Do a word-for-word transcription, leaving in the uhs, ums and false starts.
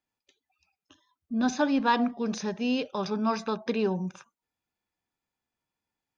No se li van concedir els honors del triomf.